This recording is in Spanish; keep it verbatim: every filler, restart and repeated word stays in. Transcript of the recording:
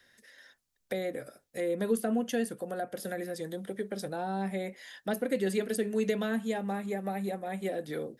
Pero eh, me gusta mucho eso, como la personalización de un propio personaje, más porque yo siempre soy muy de magia, magia, magia, magia. Yo